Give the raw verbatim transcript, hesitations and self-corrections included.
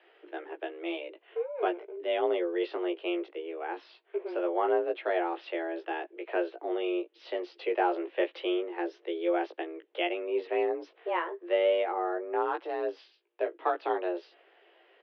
of them have been made, mm. but they only recently came to the U S Mm-hmm. So the, one of the trade-offs here is that because only since two thousand fifteen has the U S been getting these vans, yeah. they are not as, their parts aren't as